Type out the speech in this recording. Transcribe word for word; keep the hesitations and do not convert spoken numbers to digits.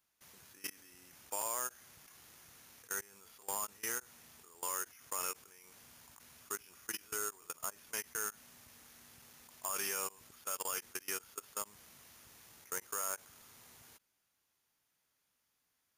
see the bar area in the salon here with a large front opening fridge and freezer with an ice maker, audio, satellite video system, drink rack,